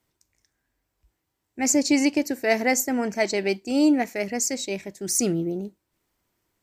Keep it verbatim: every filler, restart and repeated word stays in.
مثل چیزی که تو فهرست منتجب الدین و فهرست شیخ طوسی میبینیم.